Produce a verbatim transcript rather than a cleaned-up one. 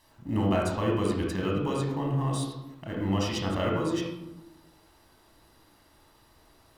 نوبت‌های بازی به تعداد بازیکن هاست. ما شش نفر بازیش